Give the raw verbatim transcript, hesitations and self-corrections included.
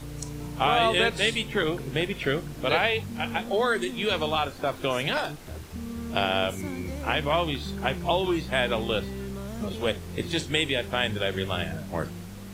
Well, uh, it may be true. It may be true. But I, I, or that you have a lot of stuff going on. Um, I've always, I've always had a list. It's just maybe I find that I rely on it more.